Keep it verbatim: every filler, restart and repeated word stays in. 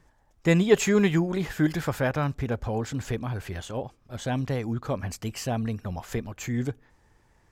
Den niogtyvende juli fyldte forfatteren Peter Poulsen femoghalvfjerds år, og samme dag udkom hans digtsamling nummer femogtyve.